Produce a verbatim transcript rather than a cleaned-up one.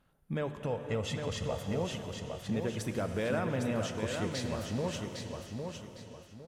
με οκτώ έως είκοσι βαθμούς, συνέχεια και στην Καμπέρα με νέους είκοσι έξι βαθμούς.